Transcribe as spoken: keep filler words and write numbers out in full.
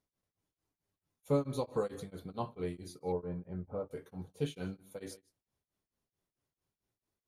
Firms operating as monopolies or in imperfect competition face